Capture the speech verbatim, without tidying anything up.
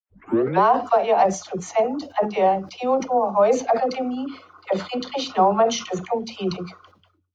Danach war er als Dozent an der Theodor-Heuss-Akademie der Friedrich-Naumann-Stiftung tätig.